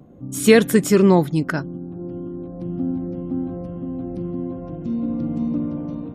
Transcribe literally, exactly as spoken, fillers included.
Сердце терновника.